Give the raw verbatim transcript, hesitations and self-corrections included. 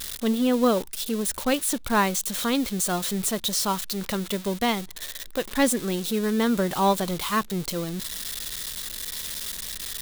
When he awoke, he was quite surprised to find himself in such a soft and comfortable bed, but presently he remembered all that had happened to him.